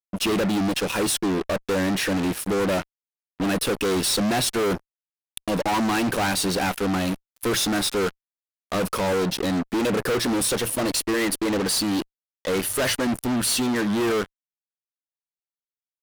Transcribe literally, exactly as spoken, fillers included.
J W Mitchell High School up there in Trinity, Florida, when I took a semester of online classes after my first semester of college, and being able to coach them was such a fun experience, being able to see a freshman through senior year